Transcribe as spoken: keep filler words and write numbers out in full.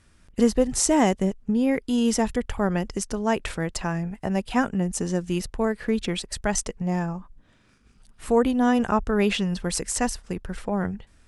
It has been said that mere ease after torment is delight for a time, and the countenances of these poor creatures expressed it now. Forty-nine operations were successfully performed.